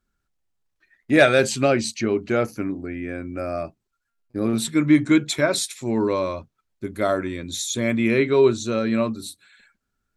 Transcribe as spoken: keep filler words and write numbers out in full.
Yeah, that's nice, Joe, definitely. And, uh, you know, this is going to be a good test for uh, the Guardians. San Diego is, uh, you know, this